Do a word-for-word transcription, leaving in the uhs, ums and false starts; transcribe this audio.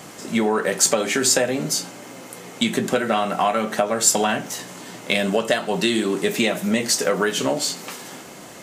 your exposure settings. You could put it on auto color select, and what that will do, if you have mixed originals,